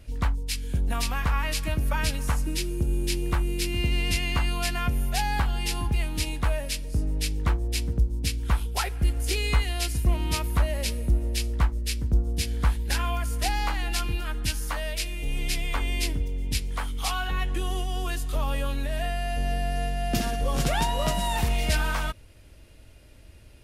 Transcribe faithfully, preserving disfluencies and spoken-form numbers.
Now my eyes can finally see. When I fell, you give me grace. Wipe the tears from my face. Now I stand, I'm not the same. All I do is call your name.